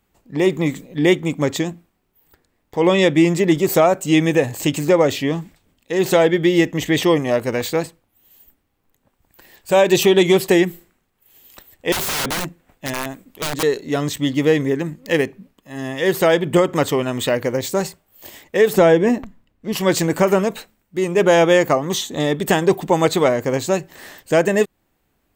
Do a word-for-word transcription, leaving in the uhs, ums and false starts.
Legnik maçı. Polonya birinci Ligi saat yirmide. sekizde başlıyor. Ev sahibi bir yetmiş beşe oynuyor arkadaşlar. Sadece şöyle göstereyim. Ev sahibi, e, önce yanlış bilgi vermeyelim. Evet, e, ev sahibi dört maç oynamış arkadaşlar. Ev sahibi üç maçını kazanıp birinde berabere kalmış. E, bir tane de kupa maçı var arkadaşlar. Zaten ev